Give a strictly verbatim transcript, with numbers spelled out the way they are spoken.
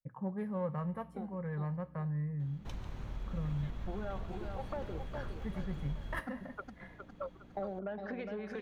거기서 어, 남자친구를 어, 만났다는 그런. 뭐야, 거기 꽃갈도 있다. 그지, 그지. 어, 난 그게 제일